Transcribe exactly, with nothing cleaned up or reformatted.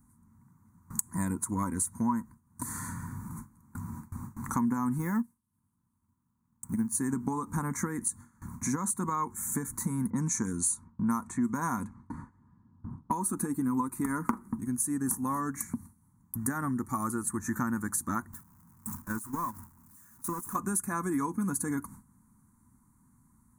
at its widest point. Come down here. You can see the bullet penetrates just about fifteen inches. Not too bad. Also taking a look here, you can see these large denim deposits, which you kind of expect as well. So let's cut this cavity open. Let's take a